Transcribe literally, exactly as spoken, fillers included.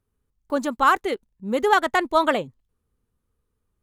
கொஞ்சம் பார்த்து மெதுவாகத்தான் போங்களேன்!